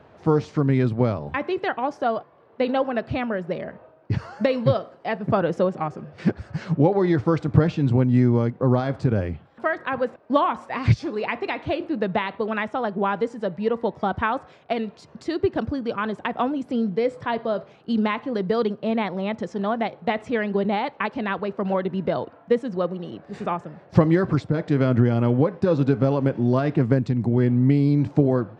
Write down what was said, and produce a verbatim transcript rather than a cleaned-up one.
first for me as well. I think they're also, they know when a camera is there. They look at the photo, so it's awesome. What were your first impressions when you uh, arrived today? First, I was lost, actually. I think I came through the back, but when I saw, like, wow, this is a beautiful clubhouse, and t- to be completely honest, I've only seen this type of immaculate building in Atlanta, so knowing that that's here in Gwinnett, I cannot wait for more to be built. This is what we need. This is awesome. From your perspective, Andriana, what does a development like Aventon Gwyn mean for